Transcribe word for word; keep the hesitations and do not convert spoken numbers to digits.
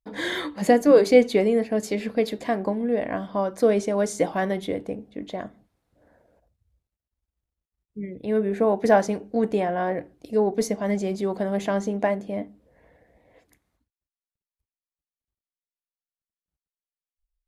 我在做有些决定的时候，其实会去看攻略，然后做一些我喜欢的决定，就这样。嗯，因为比如说我不小心误点了一个我不喜欢的结局，我可能会伤心半天。